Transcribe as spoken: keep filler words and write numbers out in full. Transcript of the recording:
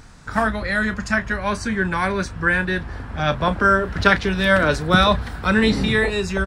Cargo area protector, also your Nautilus branded uh, bumper protector there as well. Underneath here is your